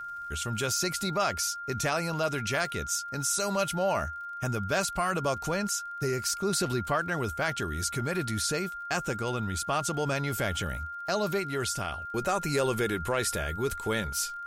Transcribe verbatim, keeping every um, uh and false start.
from just sixty bucks, Italian leather jackets, and so much more. And the best part about Quince, they exclusively partner with factories committed to safe, ethical, and responsible manufacturing. Elevate your style without the elevated price tag with Quince.